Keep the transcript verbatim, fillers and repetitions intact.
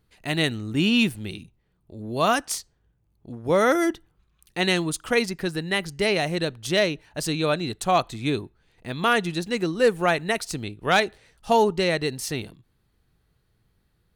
and then leave me. What? Word? And then it was crazy because the next day I hit up Jay. I said, yo, I need to talk to you. And mind you, this nigga lived right next to me, right? Whole day I didn't see him.